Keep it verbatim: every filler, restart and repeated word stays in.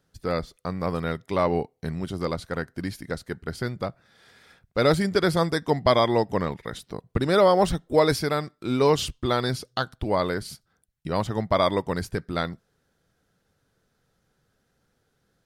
Estás andando en el clavo en muchas de las características que presenta, pero es interesante compararlo con el resto. Primero vamos a cuáles eran los planes actuales y vamos a compararlo con este plan.